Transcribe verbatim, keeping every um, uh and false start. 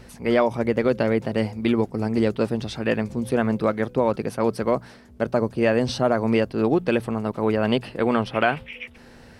Gehiago jakiteko eta baita ere Bilboko langile autodefentsa sarearen funtzionamentua gertuagotik ezagutzeko bertako kidea den Sara gonbidatu dugu, telefonoan daukagu jadanik. Egunon, Sara?